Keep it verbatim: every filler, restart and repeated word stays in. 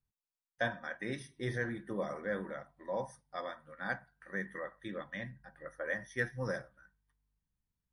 Tanmateix, és habitual veure "love" abandonat retroactivament en referències modernes.